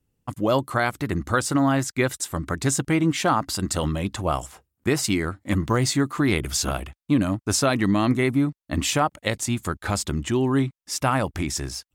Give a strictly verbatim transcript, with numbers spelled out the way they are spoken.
Well-crafted and personalized gifts from participating shops until May twelfth. This year, embrace your creative side. You know, the side your mom gave you. And shop Etsy for custom jewelry, style pieces,